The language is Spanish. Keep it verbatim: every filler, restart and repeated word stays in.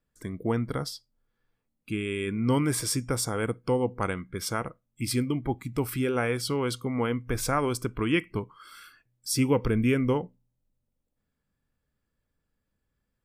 te encuentras, que no necesitas saber todo para empezar, y siendo un poquito fiel a eso es como he empezado este proyecto. Sigo aprendiendo.